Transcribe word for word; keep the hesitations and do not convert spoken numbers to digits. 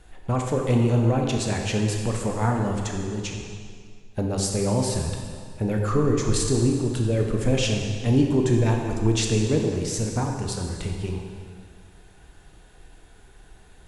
not for any unrighteous actions, but for our love to religion. And thus they all said, and their courage was still equal to their profession, and equal to that with which they readily set about this undertaking.